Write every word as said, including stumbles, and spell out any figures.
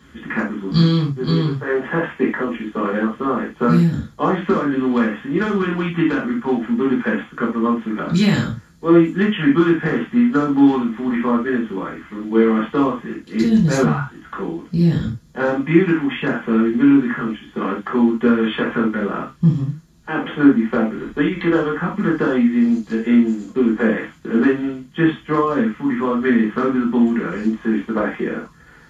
just the capital. Mm, There's mm. a fantastic countryside outside. So yeah. I started in the west. And you know when we did that report from Budapest a couple of months ago? Yeah. Well, literally, Budapest is no more than forty-five minutes away from where I started. It's Bella, it's called. Yeah. Um, beautiful chateau in the middle of the countryside called uh, Chateau Bella. Mm-hmm. Absolutely fabulous. So you could have a couple of days in in Budapest and then just drive forty-five minutes over the border into Slovakia.